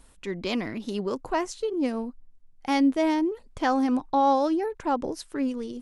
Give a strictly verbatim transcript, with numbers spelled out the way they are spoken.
After dinner he will question you, and then tell him all your troubles freely.